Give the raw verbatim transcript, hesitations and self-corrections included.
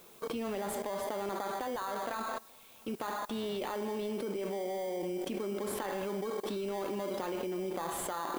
me la sposta da una parte all'altra, infatti al momento devo tipo impostare il robottino in modo tale che non mi passa